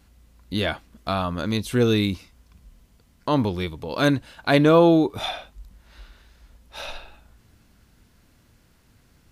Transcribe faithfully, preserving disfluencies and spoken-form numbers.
Yeah. Um, I mean, it's really unbelievable. And I know...